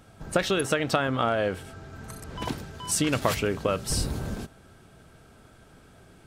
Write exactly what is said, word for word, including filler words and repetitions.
It's actually the second time I've seen a partial eclipse.